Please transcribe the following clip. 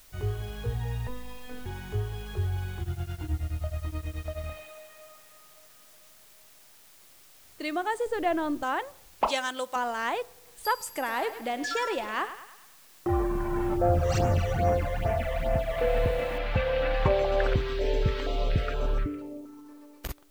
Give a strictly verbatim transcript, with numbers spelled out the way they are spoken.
Terima kasih sudah nonton. Jangan lupa like, subscribe, dan share ya.